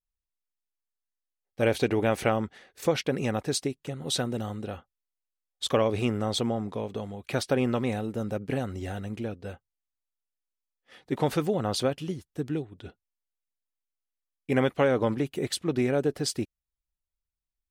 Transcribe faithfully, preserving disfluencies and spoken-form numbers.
Därefter drog han fram först den ena testikeln och sedan den andra. Skar av hinnan som omgav dem och kastade in dem i elden där brännjärnen glödde. Det kom förvånansvärt lite blod. Inom ett par ögonblick exploderade testikeln